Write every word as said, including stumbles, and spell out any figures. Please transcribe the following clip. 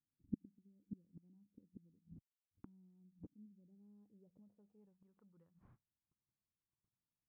Takže jo, dvanáct epizody. A jsem zvědavá, jak moc velký rozdíl to bude.